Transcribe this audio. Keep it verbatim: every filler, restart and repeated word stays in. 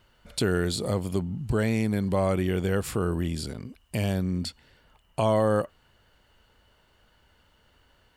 receptors of the brain and body are there for a reason. And our